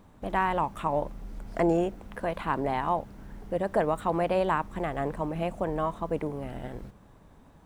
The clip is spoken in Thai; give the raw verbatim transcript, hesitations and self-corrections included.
ไม่ได้หรอกเขาอันนี้เคยถามแล้วคือถ้าเกิดว่าเขาไม่ได้รับขนาดนั้นเขาไม่ให้คนนอกเข้าไปดูงาน